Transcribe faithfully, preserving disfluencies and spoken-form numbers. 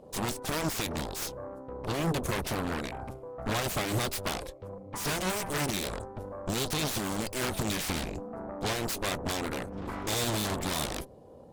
With turn signals. Land departure warning. Wi-Fi hotspot. Satellite radio. Multi-zone air conditioning. Blind spot monitor. All-wheel drive.